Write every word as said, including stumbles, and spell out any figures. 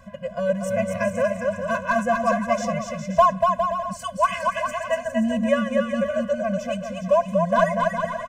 uh, respects as a, uh, as a publication. But, so what happens is that the media in the middle of the country got lulled